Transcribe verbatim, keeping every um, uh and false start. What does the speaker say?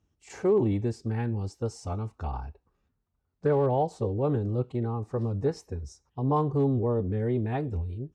Truly, this man was the Son of God. There were also women looking on from a distance, among whom were Mary Magdalene,